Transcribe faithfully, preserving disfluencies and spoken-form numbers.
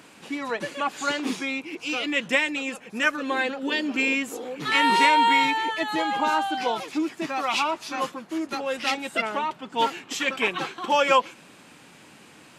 Hear it, my friends be eating at Denny's, never mind Wendy's, and then be, it's impossible. Too sick for a hospital from food poisoning, it's a tropical chicken, pollo,